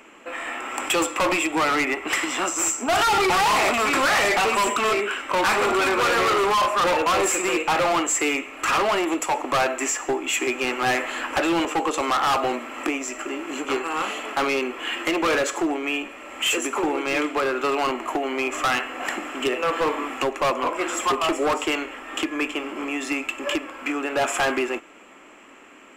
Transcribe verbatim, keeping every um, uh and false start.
Just probably should go and read it. Just no, no, we read. We read. I conclude, conclude whatever, whatever we want from it. Honestly, I don't want to say. I don't want to even talk about this whole issue again. Like, I just want to focus on my album, basically. You get? Uh-huh. I mean, anybody that's cool with me should it's be cool, cool with me. Everybody that doesn't want to be cool with me, fine. Get no problem. No problem. Okay, just we'll keep working, keep making music, and keep building that fan base.